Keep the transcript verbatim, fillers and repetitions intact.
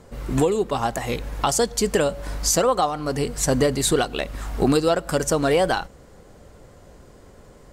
वळू पाहत आहे असंच चित्र सर्व गावांमध्ये सध्या दिसू लागलंय। उमेदवार खर्च मर्यादा